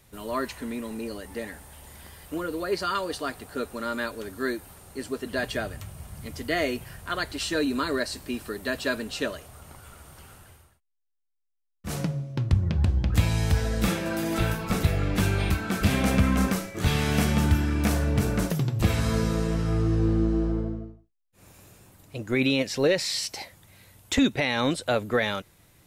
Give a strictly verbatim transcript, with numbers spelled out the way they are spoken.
and a large communal meal at dinner. One of the ways I always like to cook when I'm out with a group is with a Dutch oven. And today, I'd like to show you my recipe for a Dutch oven chili. Ingredients list: two pounds of ground